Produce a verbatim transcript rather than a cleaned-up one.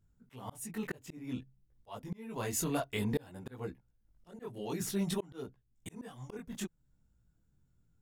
Classical കച്ചേരിയിൽ പതിനേഴ് വയസ്സുള്ള എന്റെ അനന്തരവൾ തന്റെ വോയിസ് റേഞ്ച് കൊണ്ട് എന്നെ അമ്പരപ്പിച്ചു.